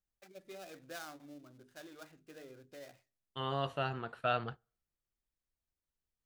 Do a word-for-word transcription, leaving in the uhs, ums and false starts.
حاجة فيها إبداع عموما، بتخلي الواحد كده يرتاح. اه فاهمك فاهمك.